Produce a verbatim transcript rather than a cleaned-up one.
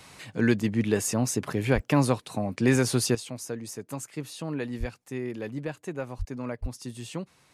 Le début de la séance est prévu à quinze heures trente. Les associations saluent cette inscription de la liberté, la liberté d'avorter dans la Constitution.